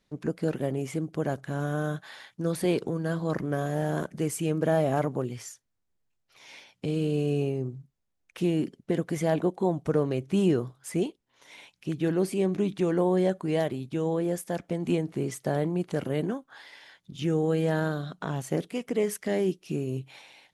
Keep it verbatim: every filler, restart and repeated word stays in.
ejemplo, que organicen por acá, no sé, una jornada de siembra de árboles, eh, que, pero que sea algo comprometido, ¿sí? Que yo lo siembro y yo lo voy a cuidar y yo voy a estar pendiente, está en mi terreno, yo voy a, a hacer que crezca y que